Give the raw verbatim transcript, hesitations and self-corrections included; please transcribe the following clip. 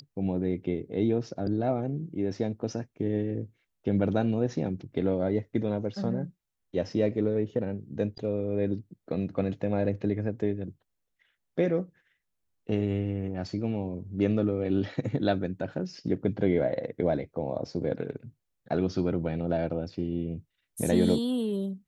como de que ellos hablaban y decían cosas que, que en verdad no decían, porque lo había escrito una persona Ujú. y hacía que lo dijeran dentro del, con, con el tema de la inteligencia artificial. Pero, eh, así como viéndolo el- las ventajas, yo encuentro que igual, igual es como súper, algo súper bueno, la verdad, sí. Mira, yo lo, Sí,